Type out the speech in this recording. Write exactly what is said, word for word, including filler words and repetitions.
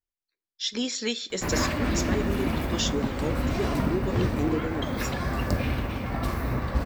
Schließlich ist es gut zweihundert Meter schwerer wie am oberen Ende der Nase.